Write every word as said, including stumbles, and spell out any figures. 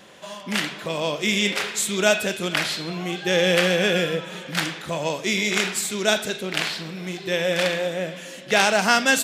میکائیل صورتتو نشون میده، میکائیل صورتتو نشون میده. گر همه